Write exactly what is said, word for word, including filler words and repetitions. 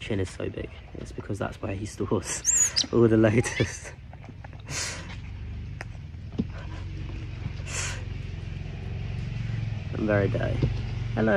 chin is so big. It's because that's where he stores all the latest. I'm very dirty. Hello.